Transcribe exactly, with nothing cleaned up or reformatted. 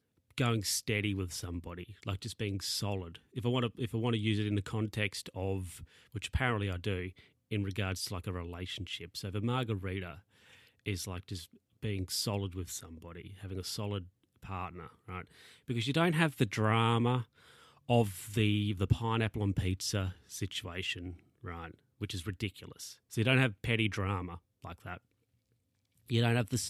going steady with somebody, like just being solid. If I want to, if I want to use it in the context of, which apparently I do, in regards to like a relationship. So the margarita is like just being solid with somebody, having a solid partner, right? Because you don't have the drama of the the pineapple on pizza situation, right? Which is ridiculous. So you don't have petty drama like that. You don't have the